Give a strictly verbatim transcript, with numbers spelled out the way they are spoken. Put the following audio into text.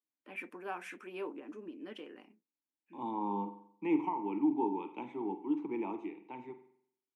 但是不知道是不是也有原住民的这类。嗯，那块儿我路过过，但是我不是特别了解，但是